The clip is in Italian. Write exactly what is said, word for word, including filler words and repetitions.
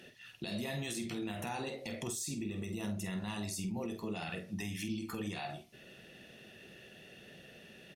La diagnosi prenatale è possibile mediante analisi molecolare dei villi coriali.